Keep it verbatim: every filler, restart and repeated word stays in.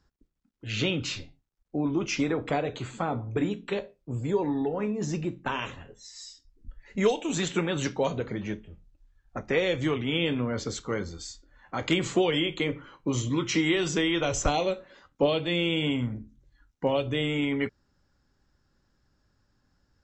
Gente, o luthier é o cara que fabrica violões e guitarras. E outros instrumentos de corda, acredito. Até violino, essas coisas. A quem for aí, quem, os luthiers aí da sala, podem, podem me